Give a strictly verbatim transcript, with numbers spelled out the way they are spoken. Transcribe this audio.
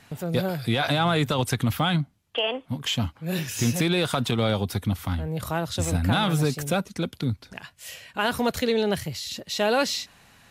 ימה, היית רוצה כנפיים? כן. בבקשה. תמצאי לי אחד שלא היה רוצה כנפיים. אני יכולה לחשוב על כמה אנשים. זנב זה קצת התלבטות. אנחנו מתחילים לנחש. שלוש.